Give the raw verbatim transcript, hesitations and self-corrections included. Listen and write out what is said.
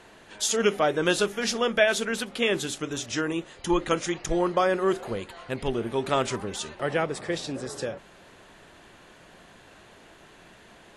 certified them as official ambassadors of Kansas for this journey to a country torn by an earthquake and political controversy. Our job as Christians is to